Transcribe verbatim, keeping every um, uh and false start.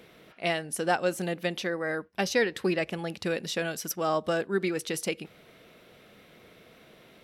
And so that was an adventure where I shared a tweet. I can link to it in the show notes as well. But Ruby was just taking